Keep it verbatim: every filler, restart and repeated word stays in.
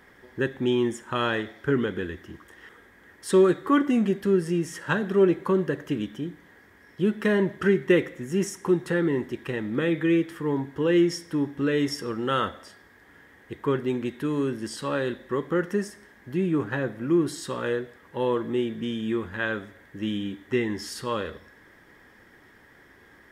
That means high permeability. So according to this hydraulic conductivity, you can predict this contaminant can migrate from place to place or not. According to the soil properties, do you have loose soil or maybe you have the dense soil?